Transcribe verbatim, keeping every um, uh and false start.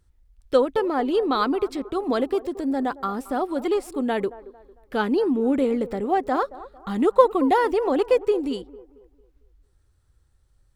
తోటమాలి మామిడి చెట్టు మొలకెత్తుతుందన్న ఆశ వదిలేసుకున్నాడు, కానీ మూడేళ్ళ తరువాత అనుకోకుండా అది మొలకెత్తింది.